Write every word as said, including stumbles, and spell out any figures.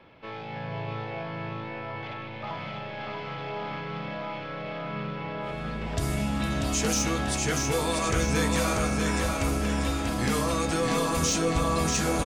چه شد که بار دگر یاد آشنا کرد